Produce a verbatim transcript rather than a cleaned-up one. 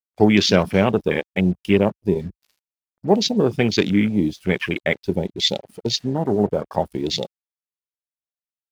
pull yourself out of that and get up there. What are some of the things that you use to actually activate yourself? It's not all about coffee, is it?